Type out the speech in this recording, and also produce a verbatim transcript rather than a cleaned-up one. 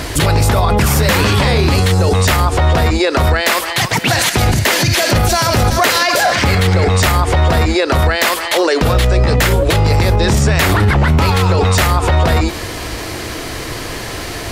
when they start to say, hey, ain't no time for playing around. Let's get it, because the time is right. Ain't no time for playing around. Only one thing to do when you hear this sound. Ain't no time for playing.